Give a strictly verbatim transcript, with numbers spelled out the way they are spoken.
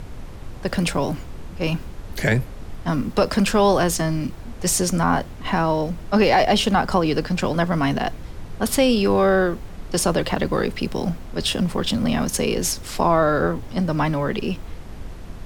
the control. Okay. Okay. Um, but control as in, this is not how... Okay, I, I should not call you the control. Never mind that. Let's say you're this other category of people, which unfortunately I would say is far in the minority.